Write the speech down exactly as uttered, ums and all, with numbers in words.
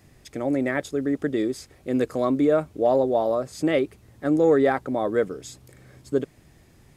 which can only naturally reproduce in the Columbia, Walla Walla, Snake, and lower Yakima rivers. So the